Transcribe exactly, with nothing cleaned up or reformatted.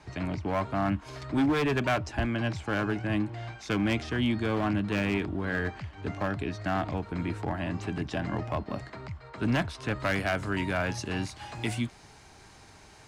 Everything was walk on. We waited about ten minutes for everything, so make sure you go on a day where the park is not open beforehand to the general public. The next tip I have for you guys is if you